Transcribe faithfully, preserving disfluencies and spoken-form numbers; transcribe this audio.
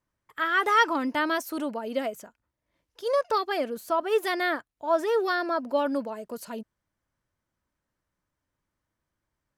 आधा घन्टामा सुरु भइरहेछ। किन तपाईँहरू सबैजना अझै वार्म अप गर्नुभएको छैन?